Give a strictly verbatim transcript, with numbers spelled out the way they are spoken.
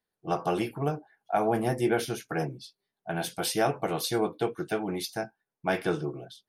La pel·lícula ha guanyat diversos premis, en especial per al seu actor protagonista, Michael Douglas.